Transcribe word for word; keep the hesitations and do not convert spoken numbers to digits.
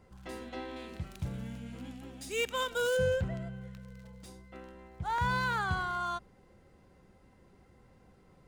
Keep on moving.